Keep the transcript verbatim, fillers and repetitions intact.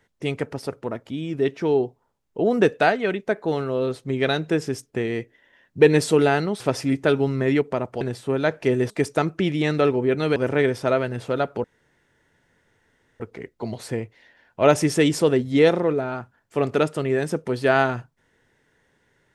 tienen que pasar por aquí. De hecho, hubo un detalle ahorita con los migrantes, este, venezolanos, facilita algún medio para poder Venezuela que les que están pidiendo al gobierno de poder regresar a Venezuela por- porque como se, ahora sí se hizo de hierro la frontera estadounidense, pues ya